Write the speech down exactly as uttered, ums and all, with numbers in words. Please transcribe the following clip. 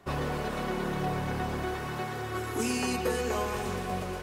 We belong.